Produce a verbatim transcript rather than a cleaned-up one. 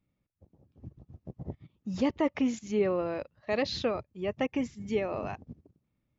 Я так и сделаю. Хорошо, я так и сделала.